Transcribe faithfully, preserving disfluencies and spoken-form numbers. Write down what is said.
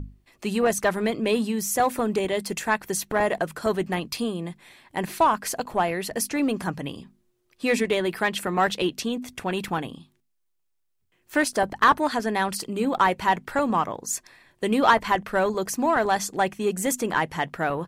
The U S government may use cell phone data to track the spread of COVID nineteen, and Fox acquires a streaming company. Here's your Daily Crunch for March eighteenth, twenty twenty. First up, Apple has announced new iPad Pro models. The new iPad Pro looks more or less like the existing iPad Pro,